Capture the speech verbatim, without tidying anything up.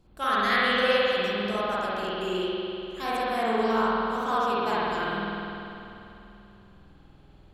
ก่อนหน้านี้ตัวเองเห็นทำตัวปกติดีใครจะไปรู้ล่ะว่าเขาคิดแบบนั้น